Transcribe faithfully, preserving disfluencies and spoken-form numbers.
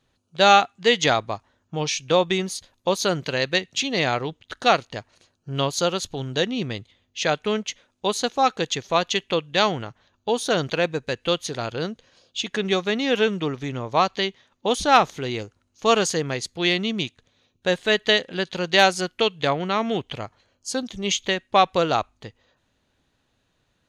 Da, degeaba. Moș Dobbins o să întrebe cine i-a rupt cartea. Nu o să răspundă nimeni și atunci o să facă ce face totdeauna. O să întrebe pe toți la rând și când i-o veni rândul vinovatei, o să află el, fără să-i mai spuie nimic. Pe fete le trădează totdeauna mutra. Sunt niște papă lapte.